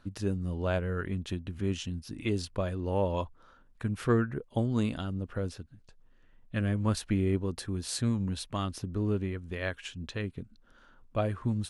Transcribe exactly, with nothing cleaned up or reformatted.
in the latter into divisions is by law conferred only on the president, and I must be able to assume responsibility of the action taken, by whom